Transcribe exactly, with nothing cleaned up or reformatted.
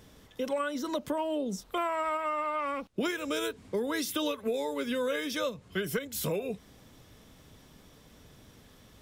It lies in the proles. Ah! Wait a minute. Are we still at war with Eurasia? I think so.